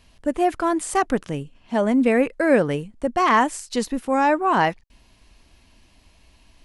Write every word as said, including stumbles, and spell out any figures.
But they have gone separately, Helen very early, the Basts just before I arrived.